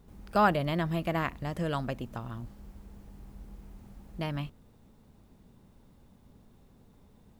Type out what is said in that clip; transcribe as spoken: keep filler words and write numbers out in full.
ก็เดี๋ยวแนะนำให้ก็ได้แล้วเธอลองไปติดต่อเอาได้ไหม